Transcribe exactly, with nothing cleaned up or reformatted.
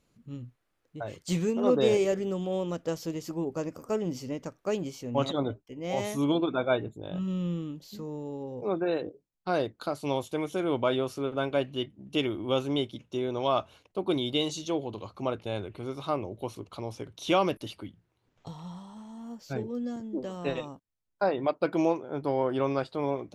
うん。で、はい。自分のでなので、やるのもまたそれすごいお金かかるんですよね。高いんですよね、あれっもちろんです。もうすてね。ごく高いですうね。ーん、そう。なので、はい、か、そのステムセルを培養する段階で出る上積み液っていうのは、特に遺伝子情報とか含まれてないので、拒絶反応を起こす可能性が極めて低い。ああ、はい。そうなんで、だ。はい、全くも、うんと、いろんな人の